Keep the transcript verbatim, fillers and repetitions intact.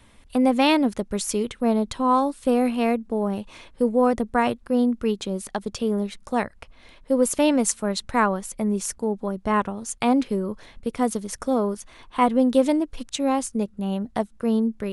In the van of the pursuit ran a tall, fair-haired boy who wore the bright green breeches of a tailor's clerk, who was famous for his prowess in these schoolboy battles, and who, because of his clothes, had been given the picturesque nickname of Green Breeches.